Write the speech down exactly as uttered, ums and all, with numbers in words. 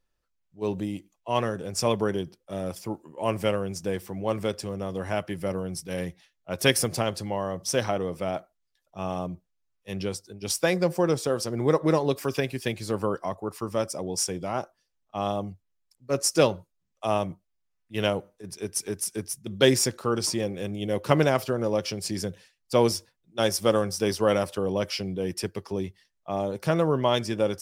will be honored and celebrated uh, th- on Veterans Day from one vet to another. Happy Veterans Day. Uh, take some time tomorrow, say hi to a vet, um, and just and just thank them for their service. I mean, we don't, we don't look for thank you. Thank yous are very awkward for vets. I will say that. Um, but still, um, you know, it's it's it's it's the basic courtesy, and and you know, coming after an election season, it's always nice. Veterans Days right after Election Day, typically. Uh, it kind of reminds you that it's